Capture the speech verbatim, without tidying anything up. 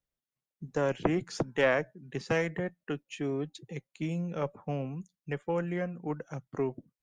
The Riksdag decided to choose a king of whom Napoleon would approve.